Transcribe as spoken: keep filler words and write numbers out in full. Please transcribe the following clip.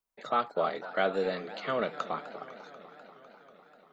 Clockwise rather than counterclockwise.